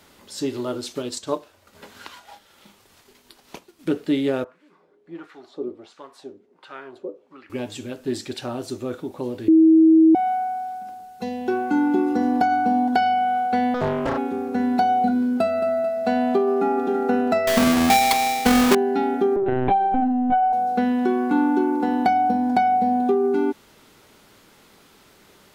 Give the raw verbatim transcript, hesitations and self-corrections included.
see the lattice brace top. But the uh, beautiful sort of responsive tones, what really grabs you about these guitars, the vocal quality.